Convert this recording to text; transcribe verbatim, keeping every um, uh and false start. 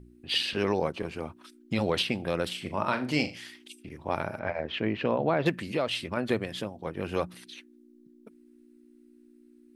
失落，就是说，因为我性格呢喜欢安静，喜欢哎，所以说我还是比较喜欢这边生活，就是说